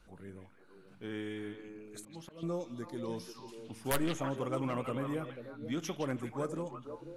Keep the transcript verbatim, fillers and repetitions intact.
ocurrido. Eh, estamos hablando de que los usuarios han otorgado una nota media de ocho coma cuarenta y cuatro